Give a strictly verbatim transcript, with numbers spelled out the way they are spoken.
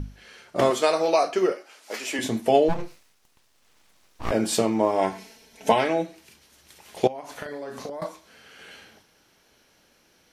Uh, there's not a whole lot to it. I just used some foam and some uh, vinyl cloth, kind of like cloth.